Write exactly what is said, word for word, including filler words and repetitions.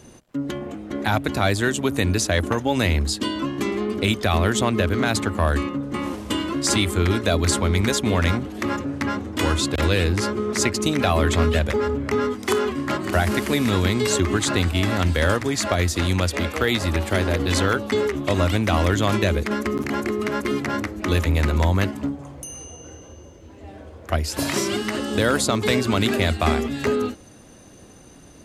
Appetizers with indecipherable names. eight dollars on debit MasterCard. Seafood that was swimming this morning, or still is, sixteen dollars on debit. Practically mooing, super stinky, unbearably spicy, you must be crazy to try that dessert, eleven dollars on debit. Living in the moment, priceless. There are some things money can't buy.